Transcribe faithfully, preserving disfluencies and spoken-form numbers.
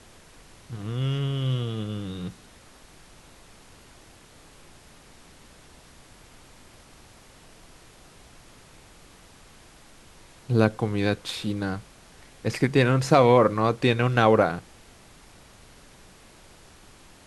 Mm. La comida china. Es que tiene un sabor, ¿no? Tiene un aura.